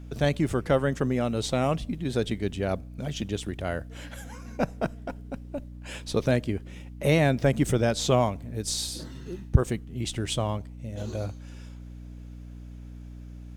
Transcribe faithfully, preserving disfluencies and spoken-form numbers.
Thank you for covering for me on the sound. You do such a good job. I should just retire. So thank you. And thank you for that song. It's a perfect Easter song. And uh,